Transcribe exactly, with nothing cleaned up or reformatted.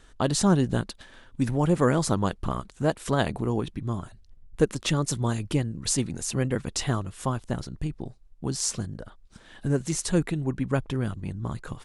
I decided that, with whatever else I might part, that flag would always be mine, that the chance of my again receiving the surrender of a town of five thousand people was slender, and that this token would be wrapped around me in my coffin.